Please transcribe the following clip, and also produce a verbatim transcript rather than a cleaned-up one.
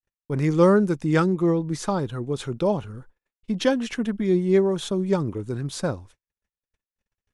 When he learned that the young girl beside her was her daughter, he judged her to be a year or so younger than himself.